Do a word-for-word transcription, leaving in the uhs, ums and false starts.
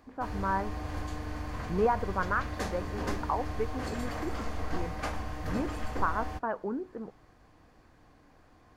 Einfach mal näher drüber nachzudenken und auch wirklich in die Tiefe zu gehen. Wird Spaß bei uns im